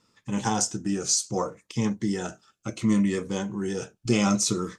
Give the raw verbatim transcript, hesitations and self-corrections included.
and it has to be a sport. It can't be a, a community event where you dance or